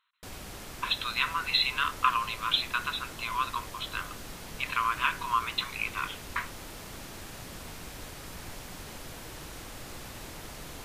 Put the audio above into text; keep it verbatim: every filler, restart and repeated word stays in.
Estudià medicina a la Universitat de Santiago de Compostel·la i treballà com a metge militar.